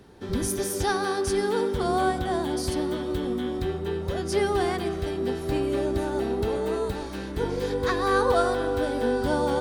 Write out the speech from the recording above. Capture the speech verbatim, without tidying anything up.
Miss the sun to avoid the storm. Would do anything to feel the warmth. I wanna